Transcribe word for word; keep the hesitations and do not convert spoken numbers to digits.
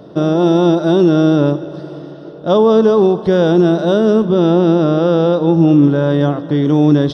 آباءنا أولو كان آباؤهم لا يعقلون